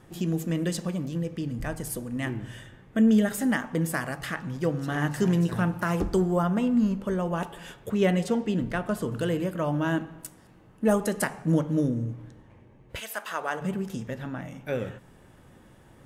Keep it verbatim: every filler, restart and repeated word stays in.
ทีมูฟเมนต์โดยเฉพาะอย่างยิ่งในปีหนึ่งเก้าเจ็ดศูนย์เนี่ยมันมีลักษณะเป็นสารัฐนิยมมากคือมันมีความตายตัวไม่มีพลวัตเคลียร์ในช่วงปีหนึ่งเก้าเก้าศูนย์ก็เลยเรียกร้องว่าเราจะจัดหมวดหมู่เพศสภาวะและเพศวิถีไปทำไมเออ